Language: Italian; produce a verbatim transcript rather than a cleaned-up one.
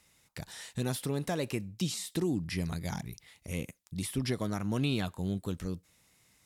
È una strumentale che distrugge magari, e distrugge con armonia comunque il prodotto